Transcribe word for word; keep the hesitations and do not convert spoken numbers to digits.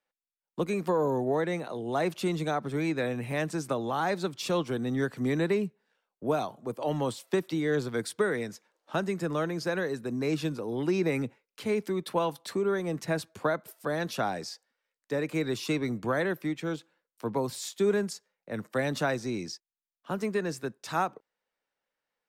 Looking for a rewarding, life-changing opportunity that enhances the lives of children in your community? Well, with almost fifty years of experience, Huntington Learning Center is the nation's leading K through twelve tutoring and test prep franchise, dedicated to shaping brighter futures for both students and franchisees. Huntington is the top